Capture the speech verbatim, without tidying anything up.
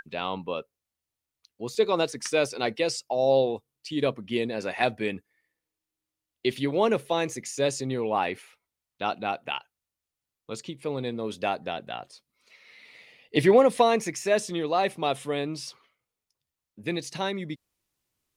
down, but we'll stick on that success. And I guess I'll tee it up again as I have been. If you want to find success in your life, dot, dot, dot. Let's keep filling in those dot, dot, dots. If you want to find success in your life, my friends, then it's time you be